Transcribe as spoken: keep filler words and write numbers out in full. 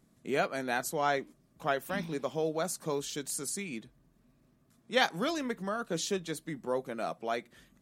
Yep, and that's why, quite frankly, the whole West Coast should secede. Yeah, really, McMurica should just be broken up. Like,